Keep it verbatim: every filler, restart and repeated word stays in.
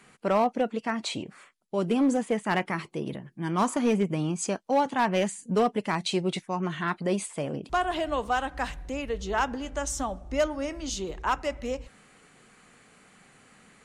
próprio aplicativo. Podemos acessar a carteira na nossa residência ou através do aplicativo de forma rápida e célere. Para renovar a carteira de habilitação pelo M G App,